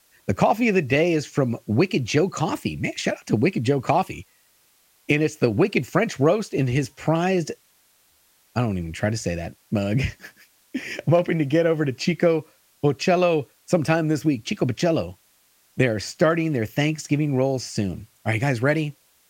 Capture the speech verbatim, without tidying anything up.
The coffee of the day is from Wicked Joe Coffee. Man, shout out to Wicked Joe Coffee. And it's the Wicked French Roast in his prized, I don't even try to say that, mug. I'm hoping to get over to Chico Bocello sometime this week. Chico Bocello. They are starting their Thanksgiving rolls soon. Are you guys ready?